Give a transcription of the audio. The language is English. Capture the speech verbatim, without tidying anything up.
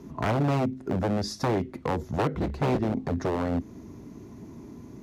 I made the mistake of replicating a drawing.